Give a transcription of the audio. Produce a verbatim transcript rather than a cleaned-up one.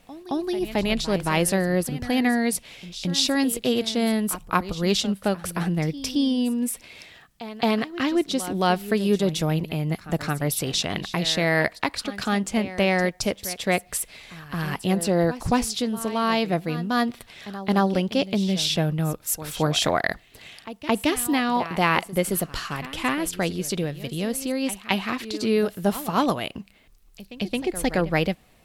Only financial advisors and planners, insurance agents, operation folks on their teams. And I would just love for you to join in the conversation. I share extra content there, tips, tricks, uh, answer questions live every month, and I'll link it in the show notes for sure. I guess now that this is a podcast where I used to do a video series, I have to do the following. I think it's like a rite of